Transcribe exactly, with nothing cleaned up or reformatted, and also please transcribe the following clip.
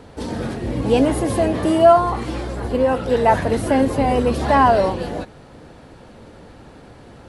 Y en ese sentido, creo que la presencia del Estado